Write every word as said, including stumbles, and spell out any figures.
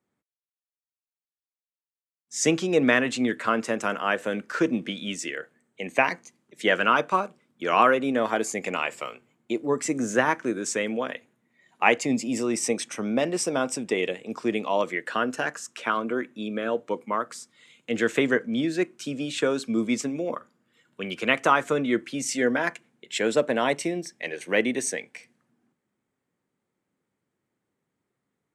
Syncing and managing your content on iPhone couldn't be easier. In fact, if you have an iPod, you already know how to sync an iPhone. It works exactly the same way. iTunes easily syncs tremendous amounts of data, including all of your contacts, calendar, email, bookmarks, and your favorite music, T V shows, movies, and more. When you connect iPhone to your P C or Mac, it shows up in iTunes and is ready to sync.